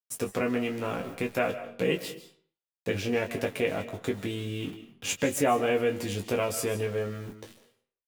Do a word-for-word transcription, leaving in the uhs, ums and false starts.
si to premením na G T A päť, takže nejaké také ako keby špeciálne eventy, že teraz ja neviem,